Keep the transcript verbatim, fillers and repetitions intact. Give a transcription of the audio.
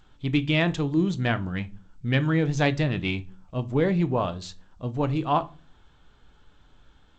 He began to lose memory, memory of his identity, of where he was, of what he ought